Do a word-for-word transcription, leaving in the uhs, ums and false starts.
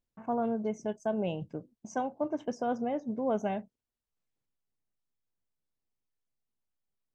Falando desse orçamento, são quantas pessoas mesmo? Duas, né?